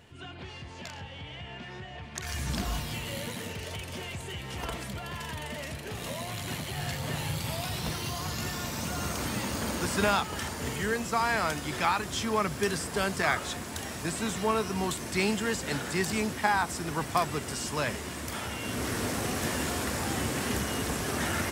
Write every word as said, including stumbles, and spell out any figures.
Listen up. If you're in Zion, you gotta chew on a bit of stunt action. This is one of the most dangerous and dizzying paths in the Republic to slay.